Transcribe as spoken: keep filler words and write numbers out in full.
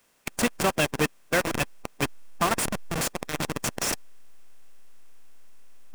It seems on that with